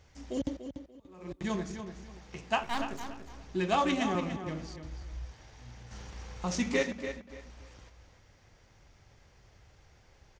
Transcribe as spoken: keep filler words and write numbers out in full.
las religiones, está antes, le da origen a las religiones. Así que